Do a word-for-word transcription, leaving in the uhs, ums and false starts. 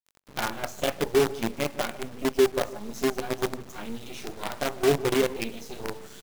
ताना सेट हो चीजें ताकि उनकी जो परफॉर्मेंसेज हैं वो दिखाई नहीं शुरुआत है वो बढ़िया तरीके से हो।